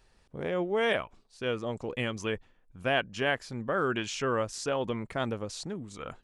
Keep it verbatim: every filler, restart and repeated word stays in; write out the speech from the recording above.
"Well, well," says Uncle Emsley, "that Jackson Bird is sure a seldom kind of a snoozer."